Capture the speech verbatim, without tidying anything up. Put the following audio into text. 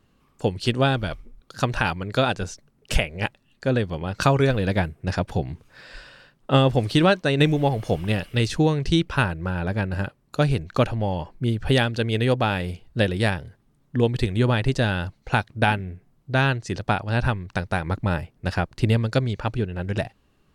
ผมคิดว่าแบบคำถามมันก็อาจจะแข็งอ่ะก็เลยแบบว่าเข้าเรื่องเลยแล้วกันนะครับผมเออผมคิดว่าในในมุมมองของผมเนี่ยในช่วงที่ผ่านมาแล้วกันนะฮะก็เห็นกทม.มีพยายามจะมีนโยบายหลายๆอย่างรวมไปถึงนโยบายที่จะผลักดันด้านศิลปะวัฒนธรรมต่างๆมากมายนะครับทีนี้มันก็มีภาพยนตร์ในนั้นด้วยแหละ